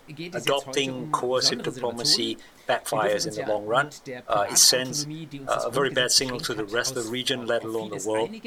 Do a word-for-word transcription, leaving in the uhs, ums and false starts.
adopting coercive diplomacy backfires in the long run. Uh, it sends uh, a very bad signal to the rest of the region, let alone the world.